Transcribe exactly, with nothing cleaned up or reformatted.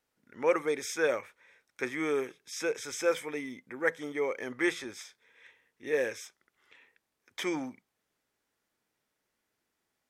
The motivated self, because you are su- successfully directing your ambitions, yes, to